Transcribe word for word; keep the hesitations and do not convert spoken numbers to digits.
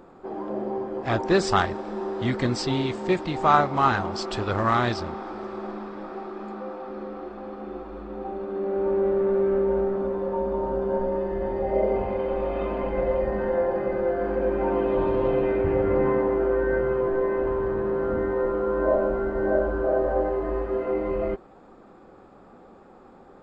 At this height, you can see fifty-five miles to the horizon.